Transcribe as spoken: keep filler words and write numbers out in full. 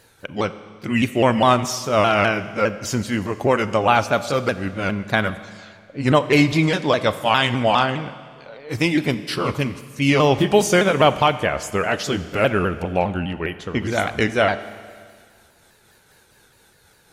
what, three, four months uh, since we've recorded the last episode, that we've been kind of, you know, aging it like a fine wine. I think you can, sure. you can feel... People say that about podcasts. They're actually better the longer you wait to release them. Exactly. Exactly.